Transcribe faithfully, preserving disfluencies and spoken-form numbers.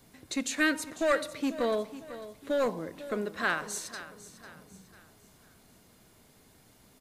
to transport people forward from the past.